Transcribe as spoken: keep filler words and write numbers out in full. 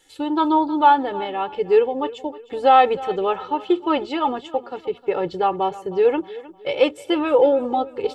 Suyunda ne olduğunu ben de merak ediyorum ama çok güzel bir tadı var. Hafif acı ama çok hafif bir acıdan bahsediyorum. E, Eti ve o mak